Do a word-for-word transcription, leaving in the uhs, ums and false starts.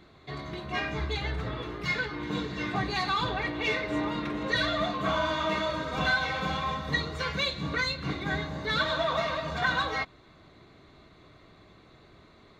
Forget all our cares, so don't go. Things will be great when you're done.